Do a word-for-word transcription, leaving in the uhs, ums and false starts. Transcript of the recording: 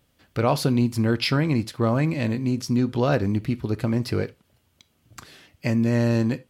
but also needs nurturing and needs growing, and it needs new blood and new people to come into it. And then